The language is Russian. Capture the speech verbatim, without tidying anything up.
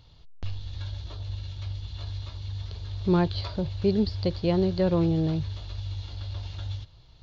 мачеха фильм с татьяной дорониной